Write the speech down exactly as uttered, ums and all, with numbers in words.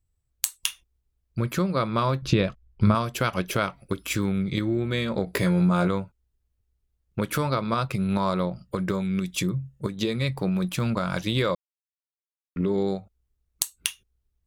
Muchungwa ma ochiek ma ochwak ochwak ochung' iume okemo malo. Muchungwa ma king'olo odong' nuchu ojenge kuom muchungwa ariyo. Luo.